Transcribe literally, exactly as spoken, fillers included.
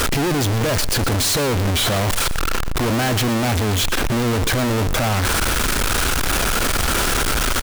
He did his best to console himself, to imagine matters more eternal of time.